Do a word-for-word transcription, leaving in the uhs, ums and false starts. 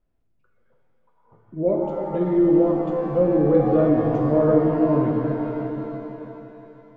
What do you want done with them tomorrow morning?